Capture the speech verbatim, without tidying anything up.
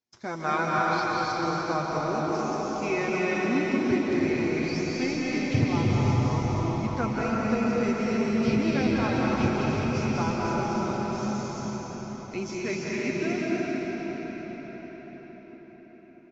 camadas dos lutadores que eram muito pequenos, sem ventilação e também interferiam diretamente nos estados. Em seguida,